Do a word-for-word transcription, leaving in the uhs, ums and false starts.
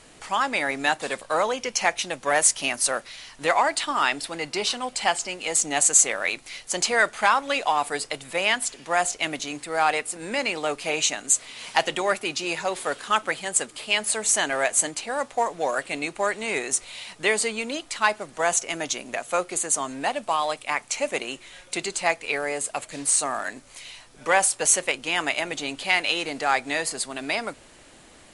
Primary method of early detection of breast cancer, there are times when additional testing is necessary. Sentara proudly offers advanced breast imaging throughout its many locations. At the Dorothy G. Hofer Comprehensive Cancer Center at Sentara Port Work in Newport News, there's a unique type of breast imaging that focuses on metabolic activity to detect areas of concern. Breast-specific gamma imaging can aid in diagnosis when a mammogram